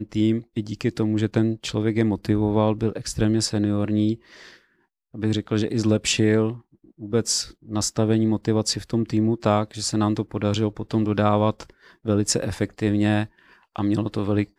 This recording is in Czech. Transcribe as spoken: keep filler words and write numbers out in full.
tým i díky tomu, že ten člověk je motivoval, byl extrémně seniorní, abych řekl, že i zlepšil vůbec nastavení motivaci v tom týmu tak, že se nám to podařilo potom dodávat velice efektivně a mělo to velik,